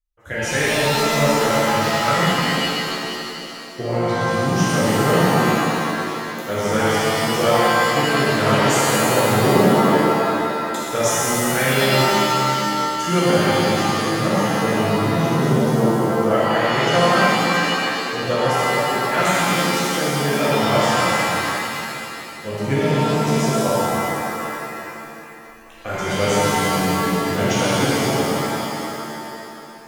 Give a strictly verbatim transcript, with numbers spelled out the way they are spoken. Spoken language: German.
Okay, safe. Und Buchstabe. Also das heißt, unser Finale ist einfach so, dass du eine Tür beendest. Oder ein Meter. Und da hast du auf den ersten fünfzig Zentimeter im Wasser. Und hinten ist es auch. Also ich weiß nicht, wie Menschen